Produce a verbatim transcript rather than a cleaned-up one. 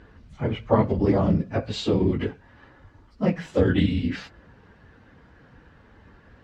I was probably on episode like thirty.